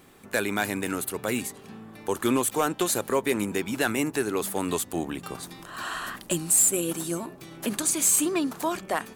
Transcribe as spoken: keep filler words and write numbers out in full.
a la imagen de nuestro país, porque unos cuantos se apropian indebidamente de los fondos públicos. ¿En serio? Entonces sí me importa.